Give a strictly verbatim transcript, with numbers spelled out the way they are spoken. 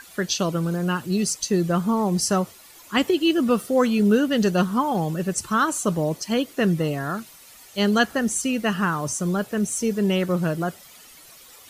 for children when they're not used to the home. So I think even before you move into the home, if it's possible, take them there and let them see the house and let them see the neighborhood. Let